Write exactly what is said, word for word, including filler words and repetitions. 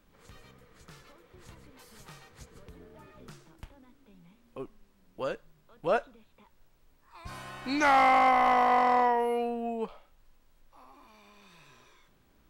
Oh, what? What? No!